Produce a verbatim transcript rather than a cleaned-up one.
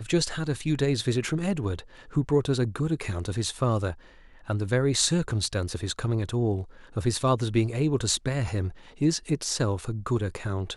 I've just had a few days' visit from Edward, who brought us a good account of his father, and the very circumstance of his coming at all, of his father's being able to spare him, is itself a good account.